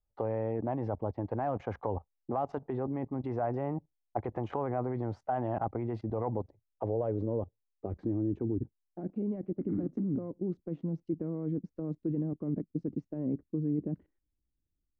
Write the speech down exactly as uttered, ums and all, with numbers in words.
to je na nezaplatené, to je najlepšia škola. dvadsaťpäť odmietnutí za deň a keď ten človek na druhý deň vstane a príde si do roboty a volajú znova, tak z neho niečo bude. Aké je nejaké také percento úspešnosti toho, že z toho studeného kontaktu sa ti stane exkluzivita?